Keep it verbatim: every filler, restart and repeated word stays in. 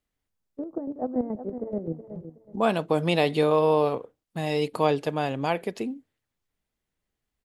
Tú cuéntame a qué te dedicas. Bueno, pues mira, yo me dedico al tema del marketing